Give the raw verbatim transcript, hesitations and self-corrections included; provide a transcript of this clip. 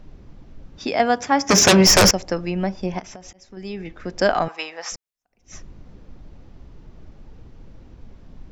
He advertised the services of the women he had successfully recruited on various sites.